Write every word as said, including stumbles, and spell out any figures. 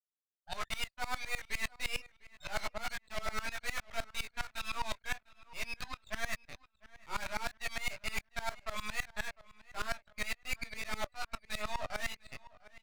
ओडिशा में वैसे लगभग चौरानवे प्रतिशत लोग हिंदू हैं। राज्य में एकता समृद्ध सांस्कृतिक विरासत से हो है।